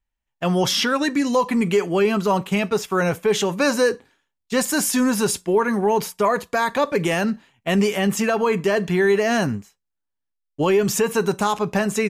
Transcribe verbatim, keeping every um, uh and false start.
and will surely be looking to get Williams on campus for an official visit just as soon as the sporting world starts back up again and the N C double A dead period ends. Williams sits at the top of Penn State's